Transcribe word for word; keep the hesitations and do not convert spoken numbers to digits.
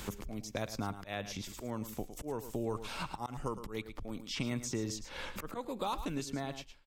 points. That's not bad. She's four and four, four, four on her break point chances. For Coco Gauff in this match,